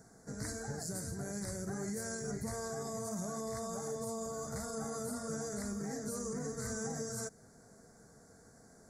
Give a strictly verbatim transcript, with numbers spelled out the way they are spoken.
زخم روی پاها